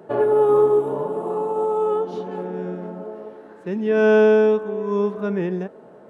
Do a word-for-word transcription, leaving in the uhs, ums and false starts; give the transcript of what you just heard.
Seigneur, ouvre mes lèvres.